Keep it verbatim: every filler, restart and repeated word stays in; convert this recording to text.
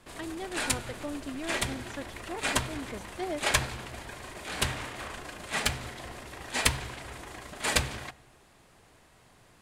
I never thought that going to Europe meant such dreadful things as this.